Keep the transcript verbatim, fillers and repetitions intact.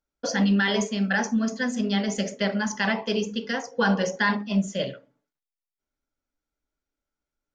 Los animales hembras muestran señales externas características cuando están en celo.